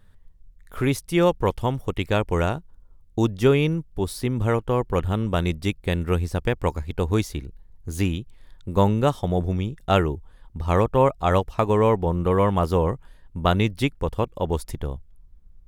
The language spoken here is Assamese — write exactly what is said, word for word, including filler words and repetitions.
খ্ৰীষ্টীয় প্ৰথম শতিকাৰ পৰা উজ্জয়িন পশ্চিম ভাৰতৰ প্ৰধান বাণিজ্যিক কেন্দ্ৰ হিচাপে প্ৰকাশিত হৈছিল, যি গংগা সমভূমি আৰু ভাৰতৰ আৰব সাগৰৰ বন্দৰৰ মাজৰ বাণিজ্যিক পথত অৱস্থিত।